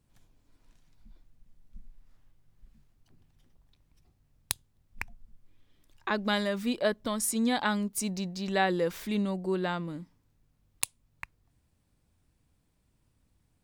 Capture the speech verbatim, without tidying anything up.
Agbalẽvi etɔ̃ si nye aŋutiɖiɖi la le fli nogo la me.